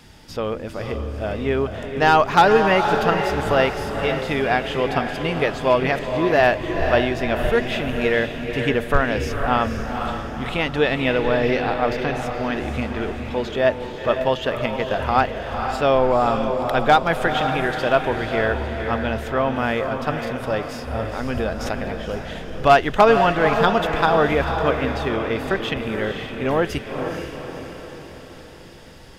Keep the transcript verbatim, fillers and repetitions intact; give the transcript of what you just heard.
So if I hit uh, you. Now, how do we make the tungsten flakes into actual tungsten ingots? Well, we have to do that by using a friction heater to heat a furnace. Um, you can't do it any other way. I, I was kind of disappointed that you can't do it with pulse jet, but pulse jet can't get that hot. So um, I've got my friction heater set up over here. I'm going to throw my uh, tungsten flakes. Uh, I'm going to do that in a second, actually. But you're probably wondering, how much power do you have to put into a friction heater in order to